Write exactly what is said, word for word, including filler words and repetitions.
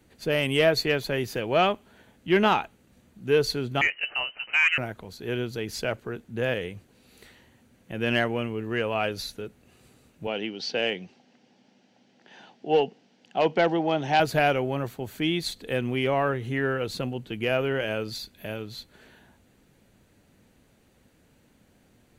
saying yes, yes. He said, well, you're not. This is not Tabernacles. It is a separate day. And then everyone would realize that what he was saying. Well, I hope everyone has had a wonderful feast, and we are here assembled together as as